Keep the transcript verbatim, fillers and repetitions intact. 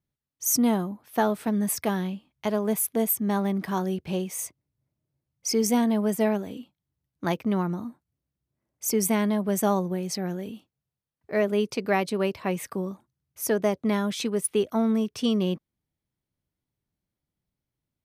Snow fell from the sky at a listless, melancholy pace. Susanna was early, like normal. Susanna was always early. Early to graduate high school, so that now she was the only teenage